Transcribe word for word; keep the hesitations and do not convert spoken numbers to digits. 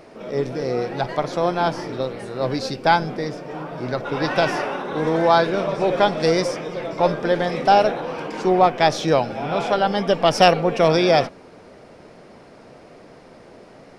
El, eh, las personas, los, los visitantes y los turistas uruguayos buscan que es complementar su vacación, no solamente pasar muchos días